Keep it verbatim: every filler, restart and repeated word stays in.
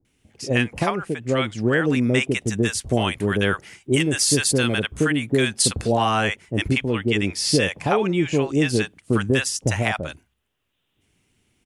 And, and counterfeit drugs rarely make it to this point where they're in the system at a pretty good supply and people are getting sick. How unusual is it for this to happen?